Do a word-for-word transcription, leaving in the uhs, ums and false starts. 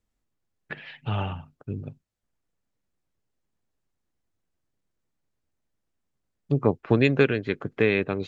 아, 그런가. 그러니까 본인들은 이제 그때 당시